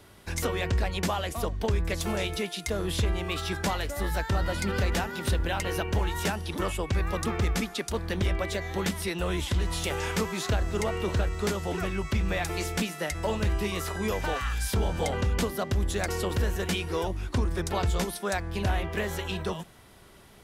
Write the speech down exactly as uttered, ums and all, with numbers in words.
Są jak kanibale, chcą połykać moje dzieci, to już się nie mieści w pale. Chcą zakładać mi kajdanki, przebrane za policjantki. Proszą by po dupie bicie, potem jebać jak policję. No i ślicznie, lubisz hardcore, łap to hardkorową. My lubimy jak jest pizdę, one gdy jest chujową. Słowo, to zabójcze jak są z Desert Eagle. Kurwy płaczą, swojaki na imprezę idą.